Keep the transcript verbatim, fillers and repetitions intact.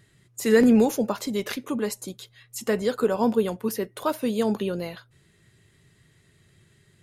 Ces animaux font partie des triploblastiques, c'est-à-dire que leur embryon possède trois feuillets embryonnaires.